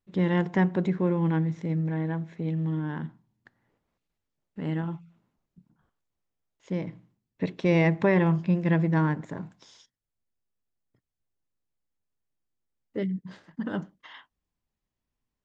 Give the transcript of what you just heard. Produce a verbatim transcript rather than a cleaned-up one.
Che era Il tempo di Corona, mi sembra, era un film, eh, vero? Sì, perché poi ero anche in gravidanza. Sì.